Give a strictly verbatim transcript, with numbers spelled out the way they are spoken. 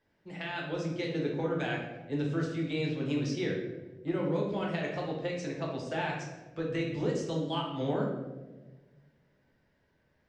Have wasn't getting to the quarterback in the first few games when he was here. You know, Roquan had a couple picks and a couple sacks, but they blitzed a lot more.